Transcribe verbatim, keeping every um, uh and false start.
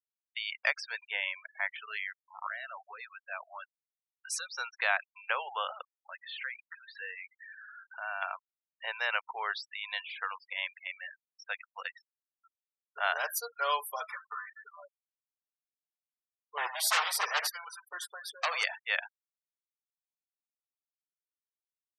the X-Men game actually ran away with that one. The Simpsons got no love, like a straight goose egg. Uh, and then, of course, the Ninja Turtles game came in second place. Uh, That's a no fucking brainer. Wait, you said, you said X-Men was in first place, right? Oh, yeah, yeah.